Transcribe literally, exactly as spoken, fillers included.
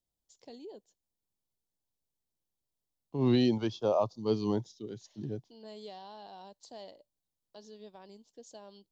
eskaliert. Wie, in welcher Art und Weise meinst du eskaliert? Naja, er hat sei, also wir waren insgesamt